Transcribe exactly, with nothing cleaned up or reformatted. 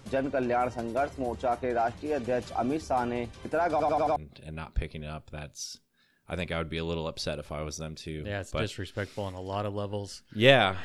जन कल्याण संघर्ष मोर्चा के राष्ट्रीय अध्यक्ष अमित शाह ने and not picking it up. That's, I think I would be a little upset if I was them too. Yeah, it's but, disrespectful on a lot of levels. Yeah.